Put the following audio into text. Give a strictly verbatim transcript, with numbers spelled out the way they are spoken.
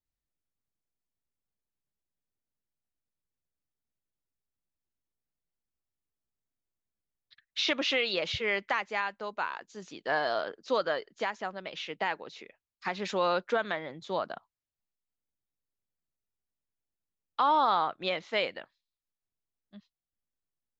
是不是也是大家都把自己的做的家乡的美食带过去，还是说专门人做的？哦，免费的。